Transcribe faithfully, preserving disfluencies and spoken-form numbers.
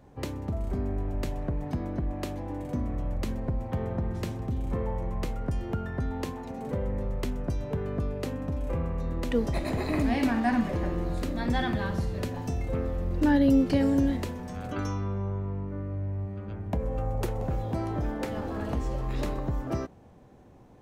మందారం పెట్టాలి, మందారం లాస్ట్ పెట్టాలి. మరి ఇంకేమున్నాయి?